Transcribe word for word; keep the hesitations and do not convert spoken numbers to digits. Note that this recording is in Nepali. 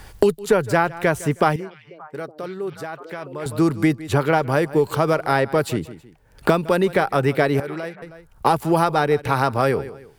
उच्च जातका सिपाही र तल्लो जातका मजदुर बीच झगडा भएको खबर आएपछि कम्पनीका अधिकारीहरूलाई अफवाहबारे थाहा भयो।